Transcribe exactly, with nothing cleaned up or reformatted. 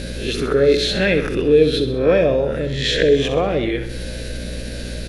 is the great snake that lives in the well and stays by you.